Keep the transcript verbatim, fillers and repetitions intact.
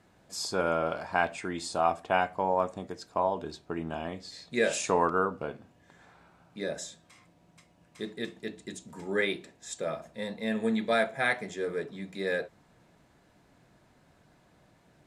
This uh, Hatchery soft tackle, I think it's called, is pretty nice. Yes. Shorter, but yes, it, it it it's great stuff. And and when you buy a package of it, you get